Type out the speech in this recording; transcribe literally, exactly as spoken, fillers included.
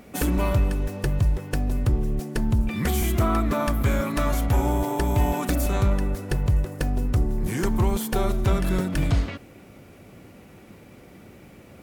Zima мечта, наверное, сбудется. Не просто так одни.